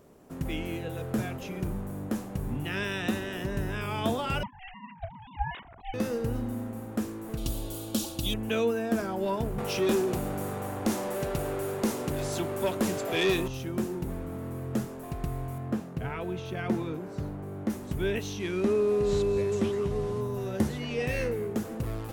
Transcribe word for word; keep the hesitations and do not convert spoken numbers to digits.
feel about you now. What I do, you know that I want you. You're so fucking special. I wish I was special. special.